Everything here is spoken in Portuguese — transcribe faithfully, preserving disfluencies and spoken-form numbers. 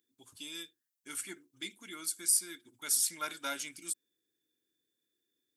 porque eu fiquei bem curioso com, esse, com essa similaridade entre os